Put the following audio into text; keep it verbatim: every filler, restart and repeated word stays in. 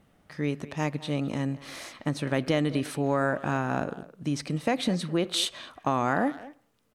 create the packaging and, and sort of identity for uh, these confections, which are